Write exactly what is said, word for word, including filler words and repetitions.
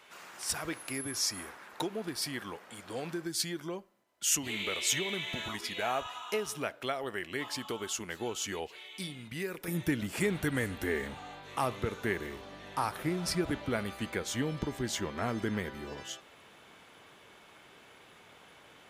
¿Sabe qué decir, cómo decirlo y dónde decirlo? Su inversión en publicidad es la clave del éxito de su negocio. Invierta inteligentemente. Advertere, Agencia de Planificación Profesional de Medios.